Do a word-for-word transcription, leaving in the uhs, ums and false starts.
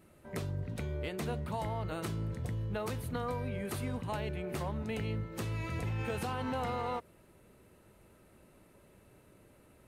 In the corner, no, it's no use you hiding from me, 'cause I know